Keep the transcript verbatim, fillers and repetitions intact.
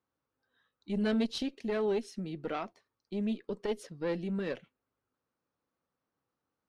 І на мечі клялись мій брат і мій отець Велімир.